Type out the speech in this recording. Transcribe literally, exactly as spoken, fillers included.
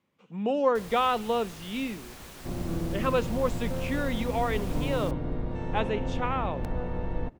more God loves you and how much more secure you are in Him as a child.